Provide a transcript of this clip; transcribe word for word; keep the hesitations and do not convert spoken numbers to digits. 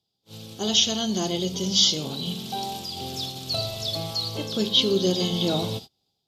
a lasciare andare le tensioni e poi chiudere gli occhi